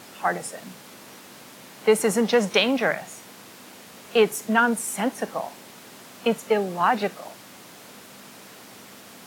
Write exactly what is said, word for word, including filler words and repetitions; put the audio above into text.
partisan. This isn't just dangerous. It's nonsensical. It's illogical.